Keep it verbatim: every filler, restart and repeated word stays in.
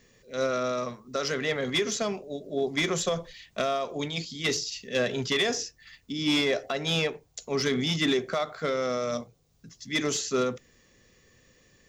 даже время вирусом, у, у вируса, у них есть интерес, и они уже видели, как этот вирус